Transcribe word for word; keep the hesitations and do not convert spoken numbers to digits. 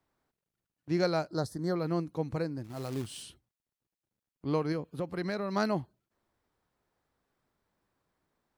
Diga, la, las tinieblas no comprenden a la luz. Gloria a Dios. Eso primero, hermano.